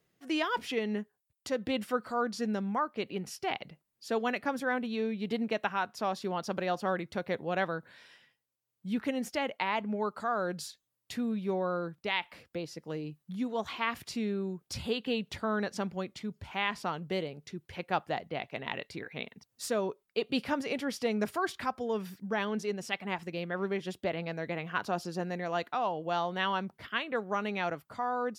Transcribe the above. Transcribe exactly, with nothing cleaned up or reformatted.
the option to bid for cards in the market instead. So when it comes around to you, you didn't get the hot sauce you want, somebody else already took it, whatever. You can instead add more cards to your deck, basically. You will have to take a turn at some point to pass on bidding to pick up that deck and add it to your hand. So it becomes interesting. The first couple of rounds in the second half of the game, everybody's just bidding and they're getting hot sauces. And then you're like, oh, well, now I'm kind of running out of cards.